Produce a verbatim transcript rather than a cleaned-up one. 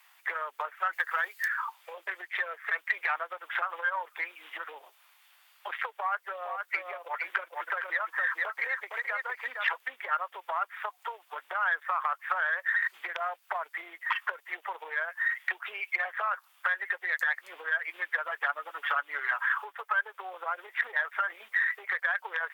ਬੱਸ ਨਾਲ ਟਕਰਾਈ। ਉਹਦੇ ਵਿੱਚ ਸੈਂਕੜੀ ਜਾਨਾਂ ਦਾ ਨੁਕਸਾਨ ਹੋਇਆ ਔਰ ਕਈ ਇੰਜਰਡ ਹੋ। ਉਸ ਤੋਂ ਬਾਅਦ ਬੋਰਡਿੰਗ ਕਰ ਦਿੱਤਾ ਗਿਆ। ਬਟ ਇਹ ਦੇਖਿਆ ਜਾਂਦਾ ਕਿ ਛੱਬੀ ਗਿਆਰਾਂ ਤੋਂ ਬਾਅਦ ਸਭ ਤੋਂ ਵੱਡਾ ਐਸਾ ਹਾਦਸਾ ਹੈ ਜਿਹੜਾ ਭਾਰਤੀ ਧਰਤੀ ਉੱਪਰ ਹੋਇਆ, ਕਿਉਂਕਿ ਐਸਾ ਪਹਿਲੇ ਕਦੇ ਅਟੈਕ ਨਹੀਂ ਹੋਇਆ, ਇੰਨੇ ਜ਼ਿਆਦਾ ਜਾਨਾਂ ਦਾ ਨੁਕਸਾਨ ਨਹੀਂ ਹੋਇਆ। ਉਸ ਤੋਂ ਪਹਿਲੇ ਦੋ ਹਜ਼ਾਰ ਵਿੱਚ ਵੀ ਐਸਾ ਹੀ ਇੱਕ ਅਟੈਕ ਹੋਇਆ।